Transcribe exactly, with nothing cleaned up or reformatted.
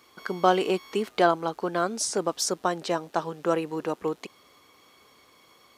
kembali aktif dalam lakonan sebab sepanjang tahun dua ribu dua puluh tiga